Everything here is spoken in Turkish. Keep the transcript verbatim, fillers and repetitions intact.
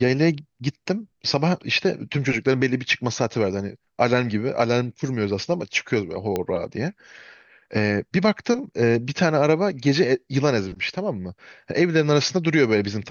Yaylaya gittim. Sabah işte tüm çocukların belli bir çıkma saati vardı. Hani alarm gibi. Alarm kurmuyoruz aslında ama çıkıyoruz böyle hurra diye. Ee, bir baktım e, bir tane araba gece e- yılan ezmiş, tamam mı? Evlerin arasında duruyor böyle bizim